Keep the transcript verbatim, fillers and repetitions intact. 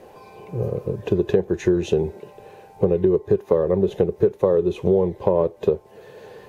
uh, to the temperatures and when I do a pit fire. And I'm just going to pit fire this one pot uh,